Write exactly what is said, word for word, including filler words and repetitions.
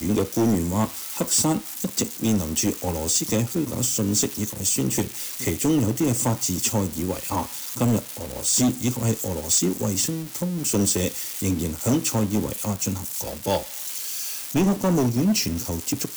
院嘅官員話，黑山一直面臨住俄羅斯嘅虛假信息以及係宣傳，其中有啲係發自塞爾維亞。今日俄羅斯以及係俄羅斯衛星通訊社仍然響塞爾維亞進行廣播。美國國務院全球接觸